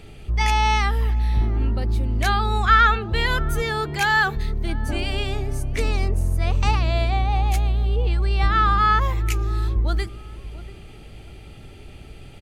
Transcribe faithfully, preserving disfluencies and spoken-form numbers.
there, but you know I'm built to go the distance. Hey, here we are. Well, the